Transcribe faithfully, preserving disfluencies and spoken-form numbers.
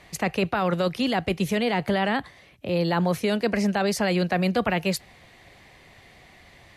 Esta Kepa Ordoqui, la petición era clara, eh, la moción que presentabais al ayuntamiento para que